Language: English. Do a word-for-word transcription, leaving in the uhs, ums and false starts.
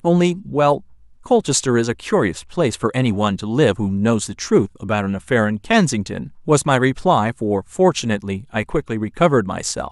Only, well, Colchester is a curious place for anyone to live who knows the truth about an affair in Kensington, was my reply, for fortunately I quickly recovered myself.